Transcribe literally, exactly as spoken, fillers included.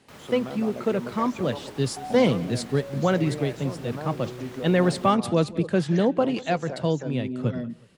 think you could accomplish this thing, this great, one of these great things that they've accomplished? And their response was, because nobody ever told me I couldn't.